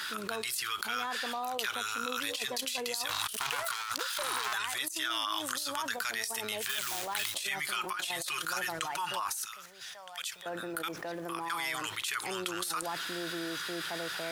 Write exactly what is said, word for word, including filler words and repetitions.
gândit-vă că chiar recent citise un studiu că Elveția a vrut să vadă care este nivelul glicemic al pacienților care după masă, după ce mănâncă, aveau ei un obicei acolo într-un sat,